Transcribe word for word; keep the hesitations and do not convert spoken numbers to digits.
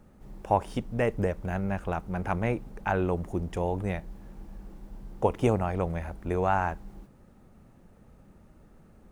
พอคิดได้แบบนั้นนะครับมันทำให้อารมณ์คุณโจ๊กเนี่ยกดเกี้ยวน้อยลงไหมครับหรือว่า